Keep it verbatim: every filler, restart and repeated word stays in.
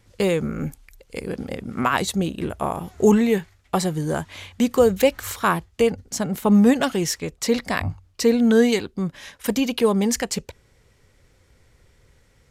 øh, øh, majsmel og olie og så videre. Vi er gået væk fra den sådan formynderiske tilgang til nødhjælpen, fordi det gjorde mennesker til